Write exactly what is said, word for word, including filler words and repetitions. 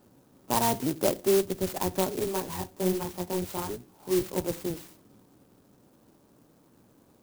But I did that day because I thought it might happen to my second son, who is overseas.